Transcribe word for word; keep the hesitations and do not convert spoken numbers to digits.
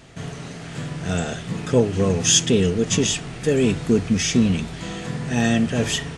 uh, cold roll steel, which is very good machining. And I've